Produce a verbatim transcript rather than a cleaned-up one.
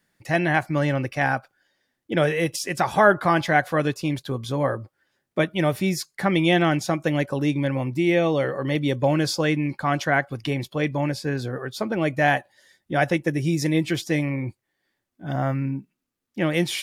ten and a half million on the cap. You know, it's it's a hard contract for other teams to absorb. But, you know, if he's coming in on something like a league minimum deal or, or maybe a bonus laden contract with games played bonuses or, or something like that, you know, I think that he's an interesting, um, you know, in,